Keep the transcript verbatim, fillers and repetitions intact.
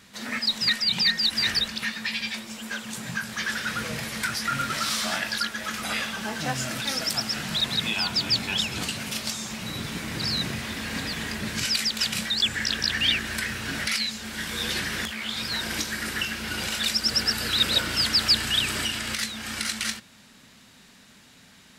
Just the truth. Yeah, like just the truth.